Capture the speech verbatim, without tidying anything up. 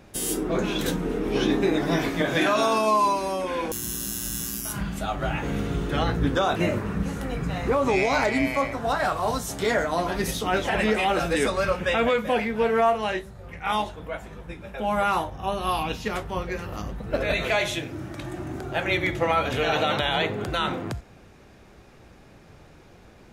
Oh shit. Shit. Yo! It's alright. Done. You're done. Okay. Yo, the Y, I didn't fuck the Y up. I was scared. I was just I just be honest with you. A little thing I went like fucking went around like out, far out. Oh, oh shit, I fucking up. Dedication. How many of you promoters have ever done that, eh? None.